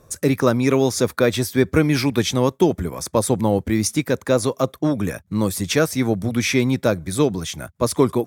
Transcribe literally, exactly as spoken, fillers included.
рекламировался в качестве промежуточного топлива, способного привести к отказу от угля, но сейчас его будущее не так безоблачно, поскольку